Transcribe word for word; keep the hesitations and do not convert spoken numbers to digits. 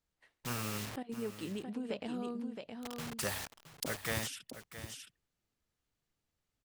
Ừm. Hơi nhiều kỷ niệm vui vẻ hơn. Vui vẻ hơn. Chà, ok, ok.